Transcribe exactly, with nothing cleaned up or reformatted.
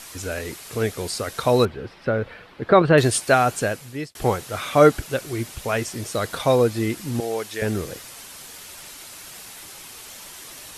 is a clinical psychologist. So the conversation starts at this point, the hope that we place in psychology more generally.